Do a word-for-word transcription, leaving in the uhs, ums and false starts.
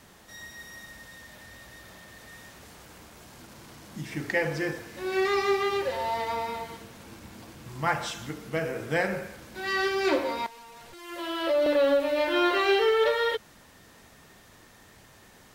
If you can get much better than,